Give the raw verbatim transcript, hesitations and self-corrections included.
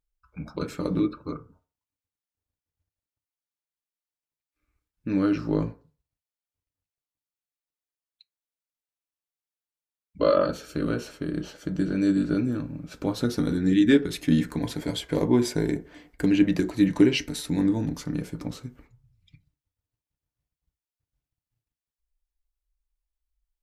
On pourrait faire d'autres. euh. Ouais, je vois. Bah, ça fait, ouais, ça fait, ça fait des années et des années, hein. C'est pour ça que ça m'a donné l'idée, parce qu'il commence à faire super beau, et ça, et comme j'habite à côté du collège, je passe souvent devant, donc ça m'y a fait penser.